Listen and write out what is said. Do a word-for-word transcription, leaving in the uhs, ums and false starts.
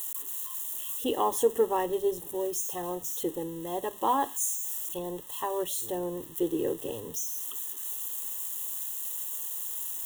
He also provided his voice talents to the Medabots and Power Stone video games.